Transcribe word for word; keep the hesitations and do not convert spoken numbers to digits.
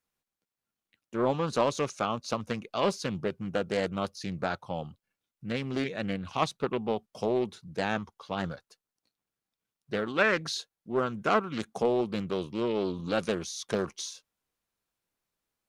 The Romans also found something else in Britain that they had not seen back home, namely an inhospitable, cold, damp climate. Their legs were undoubtedly cold in those little leather skirts.